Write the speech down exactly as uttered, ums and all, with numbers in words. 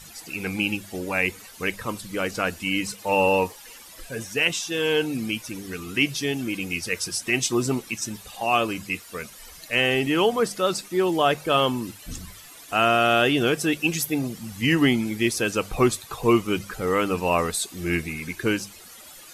in a meaningful way when it comes to these ideas of possession, meeting religion, meeting these existentialism. It's entirely different. And it almost does feel like, um, uh, you know, it's an interesting viewing this as a post-COVID coronavirus movie, because